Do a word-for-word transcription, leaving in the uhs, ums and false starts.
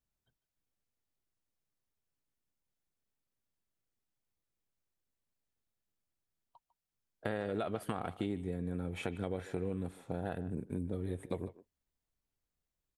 آه لا، بسمع اكيد، يعني انا بشجع برشلونة في الدوريات الاوروبية.